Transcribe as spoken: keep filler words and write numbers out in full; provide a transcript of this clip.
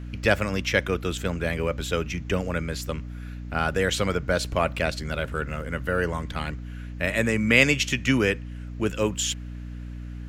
definitely check out those Film Dango episodes. You don't want to miss them. Uh, they are some of the best podcasting that I've heard in a, in a very long time. And they managed to do it without